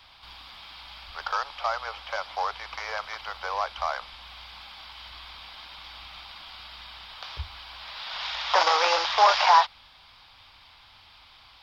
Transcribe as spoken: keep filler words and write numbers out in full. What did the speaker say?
The current time is ten forty p m Eastern Daylight Time. The marine forecast.